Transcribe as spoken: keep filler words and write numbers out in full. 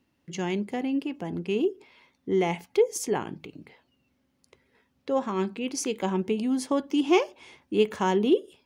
Join करेंगे, बन गई लेफ्ट स्लांटिंग। तो हाँ किड्स, ये कहाँ पे यूज़ होती है? ये खाली